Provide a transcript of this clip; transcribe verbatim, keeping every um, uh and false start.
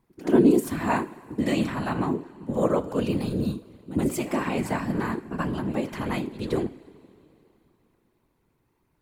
भारतनि साहा दै हालामाव बरफ गलिनायनि मोनसे गाहाय जाहोना बांलांबाय थानाय बिदुं।